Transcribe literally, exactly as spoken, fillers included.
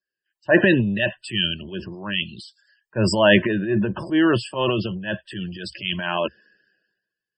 Type in Neptune with rings, because like the clearest photos of Neptune just came out.